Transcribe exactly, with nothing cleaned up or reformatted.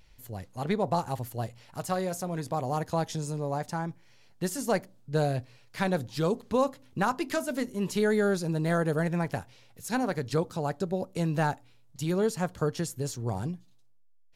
Flight. A lot of people bought Alpha Flight. I'll tell you, as someone who's bought a lot of collections in their lifetime, this is like the kind of joke book, not because of its interiors and the narrative or anything like that. It's kind of like a joke collectible in that dealers have purchased this run